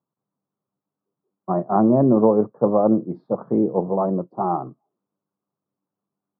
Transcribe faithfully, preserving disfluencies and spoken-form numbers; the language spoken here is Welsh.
Mae angen roi'r cyfan i sychu o flaen y tân.